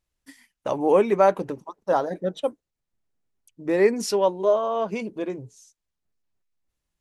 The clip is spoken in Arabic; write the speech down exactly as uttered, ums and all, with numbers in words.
طب وقول لي بقى، كنت بتحط عليها كاتشب؟ برنس والله، برنس.